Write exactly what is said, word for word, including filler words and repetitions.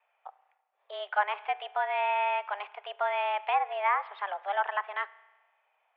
Y con este tipo de, con este tipo de pérdidas, o sea, los duelos relacionados